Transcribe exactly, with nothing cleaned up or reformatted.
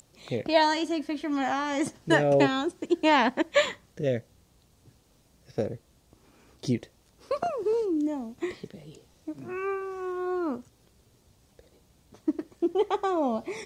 Here. Yeah, I'll let you take a picture of my eyes. That no. counts. Yeah. There. That's better. Cute. No. Baby. No. No.